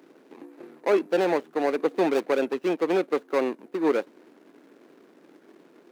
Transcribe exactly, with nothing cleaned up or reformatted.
Hoy tenemos, como de costumbre, cuarenta y cinco minutos con figuras.